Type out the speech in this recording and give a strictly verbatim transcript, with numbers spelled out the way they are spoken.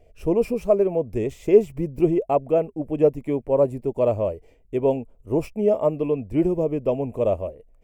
ষোলশ সালের মধ্যে শেষ বিদ্রোহী আফগান উপজাতিকেও পরাজিত করা হয় এবং রোশনিয়া আন্দোলন দৃঢ়ভাবে দমন করা হয়।